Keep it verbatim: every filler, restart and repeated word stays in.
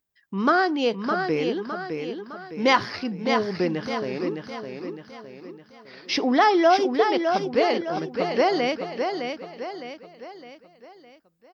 מה אני אקבל מהחיבור ביניכם, שאולי לא הייתי מקבל או מקבלת